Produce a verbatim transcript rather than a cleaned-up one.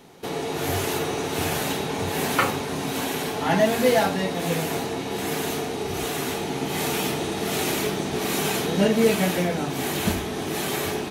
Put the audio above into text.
आने में भी याद है उधर भी एक घंटे का काम।